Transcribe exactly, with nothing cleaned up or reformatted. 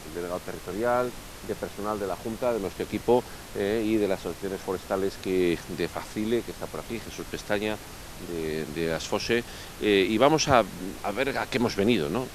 el delegado territorial, de personal de la Junta, de nuestro equipo eh, y de las asociaciones forestales que, de Facile, que está por aquí, Jesús Pestaña, de, de Asfose, eh, y vamos a, a ver a qué hemos venido, ¿no?